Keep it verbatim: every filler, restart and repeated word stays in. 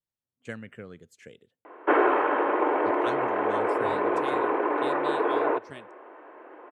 Jeremy Curley gets traded. Like, I would love for him to Taylor, give me all the Trent.